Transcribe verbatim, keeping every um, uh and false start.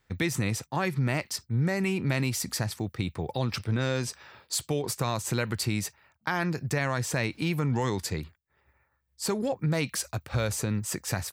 business, I've met many, many successful people, entrepreneurs, sports stars, celebrities, and dare I say, even royalty. So what makes a person successful?